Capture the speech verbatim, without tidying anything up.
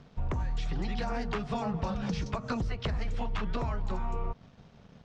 Je finis carré devant le bas. Je suis pas comme ces carrés, ils font tout dans le dos.